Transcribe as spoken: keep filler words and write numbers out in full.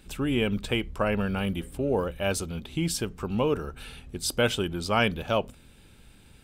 three M Tape Primer ninety-four as an adhesive promoter. It's specially designed to help